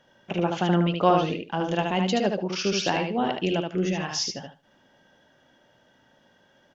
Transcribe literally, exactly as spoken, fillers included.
per la fenomicosi, el dragatge de cursos d'aigua i la pluja àcida.